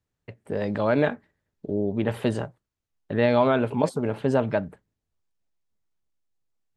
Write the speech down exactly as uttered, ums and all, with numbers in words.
جوامع وبينفذها، اللي هي جوامع اللي في مصر بينفذها في جدة.